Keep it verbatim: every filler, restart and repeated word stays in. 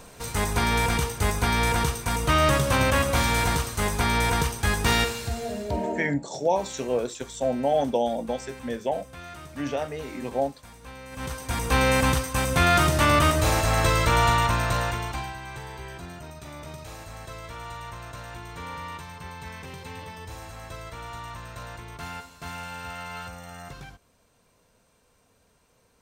Il fait une croix sur, sur son nom dans, dans cette maison. Plus jamais il rentre.